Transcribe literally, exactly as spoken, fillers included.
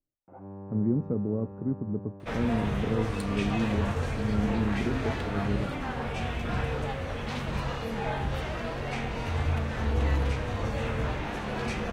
Конвенция была открыта для подписания в Бразилии в ноябре прошлого года.